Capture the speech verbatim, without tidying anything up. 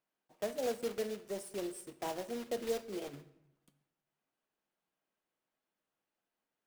actes de les organitzacions citades anteriorment.